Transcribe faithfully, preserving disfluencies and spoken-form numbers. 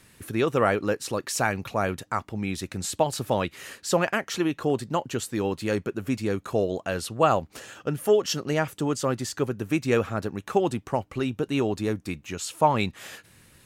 for the other outlets like SoundCloud, Apple Music and Spotify. So I actually recorded not just the audio but the video call as well. Unfortunately, afterwards I discovered the video hadn't recorded properly, but the audio did just fine.